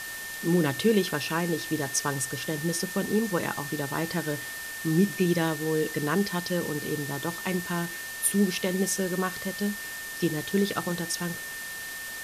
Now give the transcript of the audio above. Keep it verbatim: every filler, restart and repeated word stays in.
Natürlich wahrscheinlich wieder Zwangsgeständnisse von ihm, wo er auch wieder weitere Mitglieder wohl genannt hatte und eben da doch ein paar Zugeständnisse gemacht hätte, die natürlich auch unter Zwang